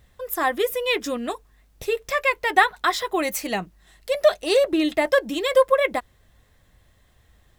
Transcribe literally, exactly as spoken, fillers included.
সার্ভিসিংয়ের জন্য ঠিকঠাক একটা দাম আশা করেছিলাম, কিন্তু এই বিলটা তো দিনে দুপুরে